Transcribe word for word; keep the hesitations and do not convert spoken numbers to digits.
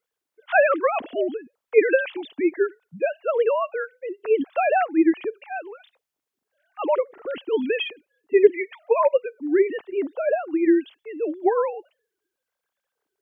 I am Rob Holden, international speaker, best-selling author, and inside-out leadership catalyst. I'm on a personal mission to interview twelve of the greatest inside-out leaders in the world.